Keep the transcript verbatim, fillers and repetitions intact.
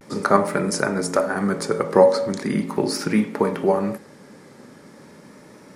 circumference and its diameter approximately equals three point one